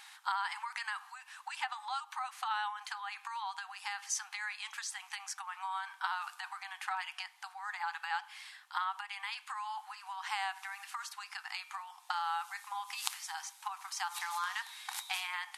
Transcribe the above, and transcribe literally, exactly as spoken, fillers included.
Uh, and we're gonna we, we have a low profile until April, although we have some very interesting things going on uh, that we're going to try to get the word out about. Uh, but in April, we will have, during the first week of April, uh, Rick Mulkey, who's a poet from South Carolina, and